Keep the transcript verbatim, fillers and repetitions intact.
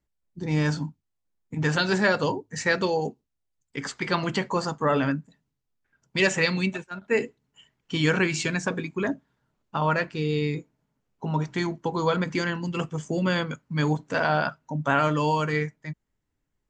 No tenía eso. Interesante ese dato. Ese dato explica muchas cosas probablemente. Mira, sería muy interesante que yo revisione esa película ahora que como que estoy un poco igual metido en el mundo de los perfumes, me, me gusta comparar olores,